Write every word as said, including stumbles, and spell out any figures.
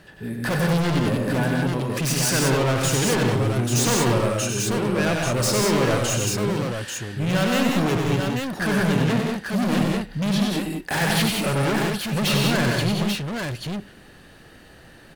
kaderine bile, yani bunu fiziksel olarak söylüyorum, duygusal olarak söylüyorum veya parasal olarak söylüyorum. Dünyanın en kuvvetli kaderine bir erkek arıyor, başını erkeğin, başını erkeğin